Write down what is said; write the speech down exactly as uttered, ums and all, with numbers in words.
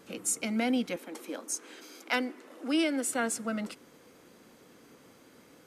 in many different fields. And we in the Status of Women